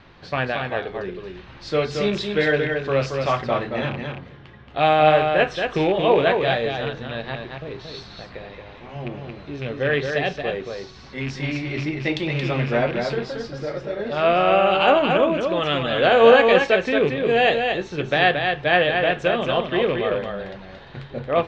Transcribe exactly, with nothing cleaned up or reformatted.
I find that hard to believe. So it so seems, it seems fair, fair for us to talk about it now. now. Uh, that's, that's cool. cool. Oh, that oh, guy, guy is not in a happy place. place. That guy. Oh. He's in a very, very sad, sad place. place. Is he, is he thinking he's on a gravity surface? Is that what that is? Uh, I don't know what's going on there. That, oh, that guy's stuck too. Look at that. This is a bad, bad, bad, bad zone. All three of them are in there. They're all